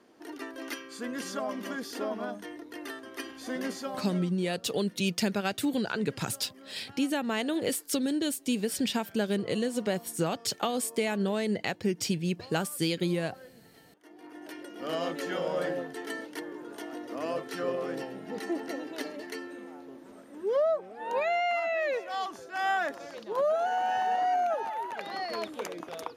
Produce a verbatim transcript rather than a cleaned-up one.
Sing a song for summer. Kombiniert und die Temperaturen angepasst. Dieser Meinung ist zumindest die Wissenschaftlerin Elizabeth Zott aus der neuen Apple T V Plus Serie Oh Joy, oh Joy. Happy Solstice!